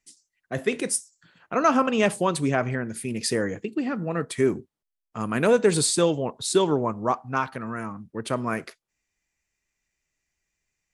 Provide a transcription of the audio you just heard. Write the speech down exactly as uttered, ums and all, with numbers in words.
I think it's, I don't know how many F ones we have here in the Phoenix area. I think we have one or two. Um, I know that there's a silver, silver one ro- knocking around, which I'm like,